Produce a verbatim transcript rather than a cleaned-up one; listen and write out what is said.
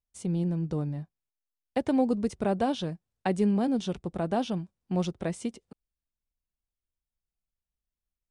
в семейном доме. Это могут быть продажи, один менеджер по продажам может просить